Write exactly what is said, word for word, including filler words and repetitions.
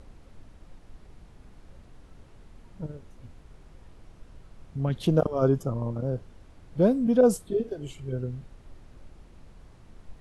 Evet. Makine vari tamamen. Evet. Ben biraz şey de düşünüyorum.